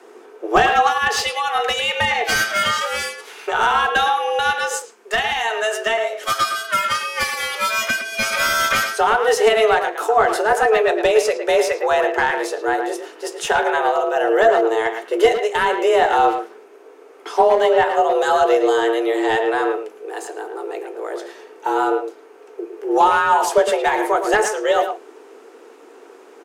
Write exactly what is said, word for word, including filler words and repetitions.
Well, why she wanna leave me? I don't understand this day. So I'm just hitting like a chord. So that's like maybe a basic, basic way to practice it, right? Just, just chugging on a little bit of rhythm there to get the idea of holding that little melody line in your head. And I'm messing up, I'm making up the words. Um, while switching back and forth, because that's the real